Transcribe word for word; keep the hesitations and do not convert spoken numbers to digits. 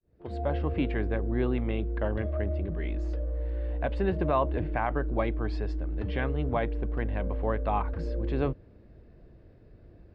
Special features that really make garment printing a breeze. Epson has developed a fabric wiper system that gently wipes the printhead before it docks, which is a